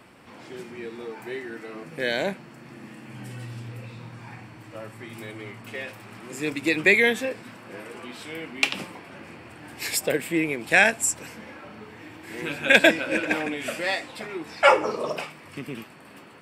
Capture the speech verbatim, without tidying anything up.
Should be a little bigger though. Yeah. Start feeding that nigga cat. Is he gonna be getting bigger and shit? Yeah, he should be. Start feeding him cats? He's on his back too.